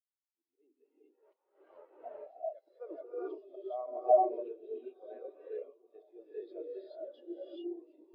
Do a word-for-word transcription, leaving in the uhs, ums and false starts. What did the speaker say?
Hablábamos de la obsesión de esas tesis.